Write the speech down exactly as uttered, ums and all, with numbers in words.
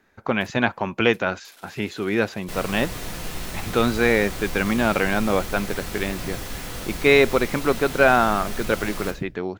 con escenas completas, así subidas a internet, entonces te termina arruinando bastante la experiencia. ¿Y qué, por ejemplo, qué otra, qué otra película así te gusta?